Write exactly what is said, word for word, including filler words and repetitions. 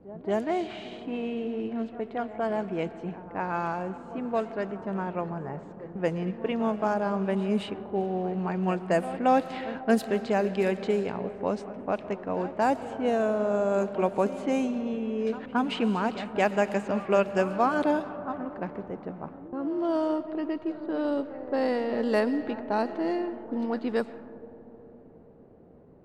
Gele și în special floarea vieții, ca simbol tradițional românesc. Venind primăvara, am venit și cu mai multe flori, în special ghiocei au fost foarte căutați, clopoței, am și maci, chiar dacă sunt flori de vară, am lucrat câte ceva. Am pregătit pe lemn pictate cu motive